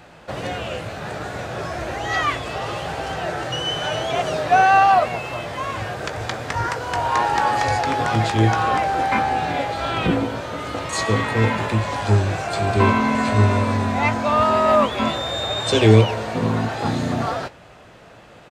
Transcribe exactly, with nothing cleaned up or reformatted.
这里有。